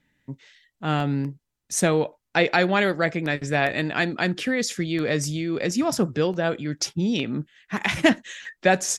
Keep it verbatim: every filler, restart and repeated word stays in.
Um, so I, I want to recognize that. And I'm I'm curious for you as you as you also build out your team. That's